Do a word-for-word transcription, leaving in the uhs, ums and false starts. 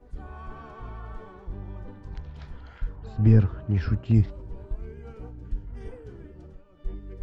сбер не шути